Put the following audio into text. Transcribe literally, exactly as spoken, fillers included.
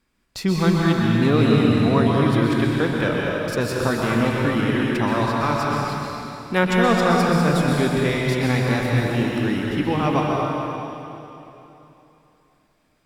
two hundred million more users to crypto, says Cardano creator Charles Hoskin. Now, Charles Hoskin has some good takes, and I definitely agree. People have a